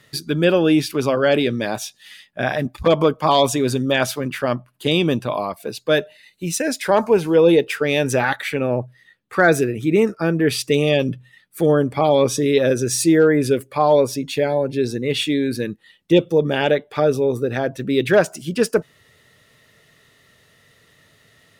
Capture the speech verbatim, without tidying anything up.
The Middle East was already a mess, uh, and public policy was a mess when Trump came into office. But he says Trump was really a transactional president. He didn't understand foreign policy as a series of policy challenges and issues and diplomatic puzzles that had to be addressed. He just